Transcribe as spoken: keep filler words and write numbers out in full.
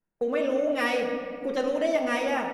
กูไม่รู้ไงกูจะรู้ได้ยังไงอะ